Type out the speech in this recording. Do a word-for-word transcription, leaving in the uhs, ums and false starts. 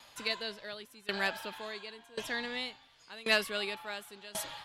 to get those early season reps before we get into the tournament. I think that was really good for us, and just